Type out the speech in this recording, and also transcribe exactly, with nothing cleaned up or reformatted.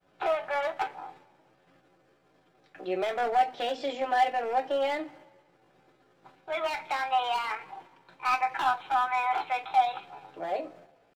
Do you remember what cases you might have been working in? We worked on the uh, agricultural ministry case. Right.